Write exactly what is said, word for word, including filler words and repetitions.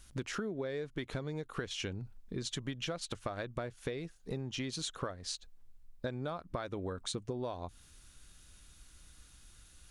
The true way of becoming a Christian is to be justified by faith in Jesus Christ, and not by the works of the law.